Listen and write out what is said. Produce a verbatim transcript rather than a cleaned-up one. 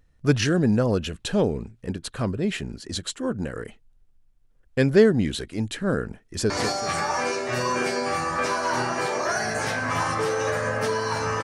The German knowledge of tone and its combinations is extraordinary. And their music, in turn, is as